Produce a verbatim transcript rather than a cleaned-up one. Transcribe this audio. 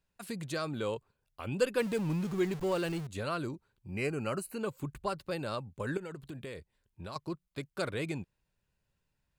Traffic జామ్లో అందరికంటే ముందుకు వెళ్లిపోవాలని జనాలు నేను నడుస్తున్న ఫుట్పాత్ పైన బళ్ళు నడుపుతుంటే నాకు తిక్క రేగింది.